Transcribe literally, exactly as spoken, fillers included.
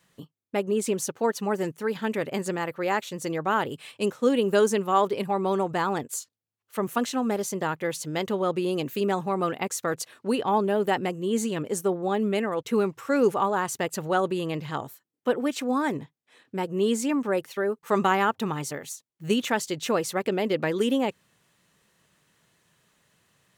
Magnesium supports more than three hundred enzymatic reactions in your body, including those involved in hormonal balance. From functional medicine doctors to mental well-being and female hormone experts, we all know that magnesium is the one mineral to improve all aspects of well-being and health. But which one? Magnesium Breakthrough from Bioptimizers, the trusted choice recommended by leading experts.